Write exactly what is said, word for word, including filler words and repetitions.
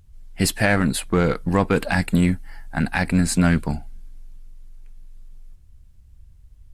His parents were Robert Agnew and Agnes Noble.